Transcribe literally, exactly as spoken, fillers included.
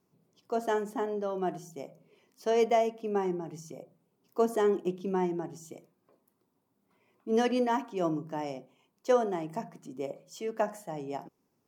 彦山参道マルシェ、添田駅前マルシェ、彦山駅前マルシェ。実りの秋を迎え、町内各地で収穫祭や